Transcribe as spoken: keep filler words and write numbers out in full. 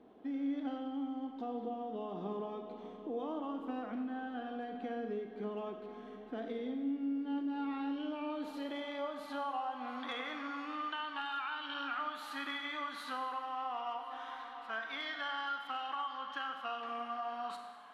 أنقض ظهرك ورفعنا لك ذكرك فإن مع العسر يسرا إن مع العسر يسرا فإذا فرغت فانصب